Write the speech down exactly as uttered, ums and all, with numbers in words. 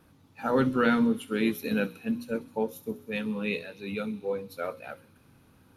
Howard Brown was raised in a Pentecostal family as a young boy in South Africa.